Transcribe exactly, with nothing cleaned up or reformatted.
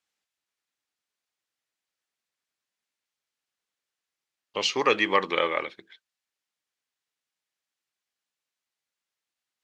مشهورة دي برضه أوي على فكرة.